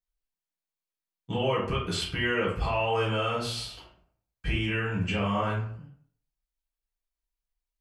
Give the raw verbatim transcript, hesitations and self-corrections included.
Lord, put the spirit of Paul in us, Peter and John.